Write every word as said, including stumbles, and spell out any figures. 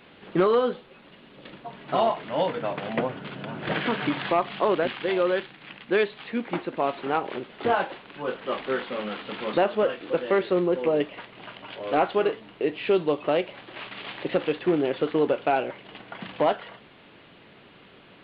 You know those? Oh, no, we got one more. That's not pizza pops. Oh, that's, there you go. There's, there's two pizza pops in that one. That's what the first one is supposed That's to look like. That's what the first one looked like. That's what it, it should look like. Except there's two in there, so it's a little bit fatter. But